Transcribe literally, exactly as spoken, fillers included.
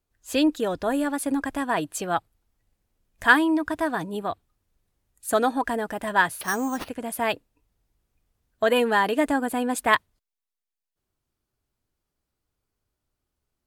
新規お問い合わせの方はいちを、会員の方はにを、その他の方はさんを押してください。お電話ありがとうございました。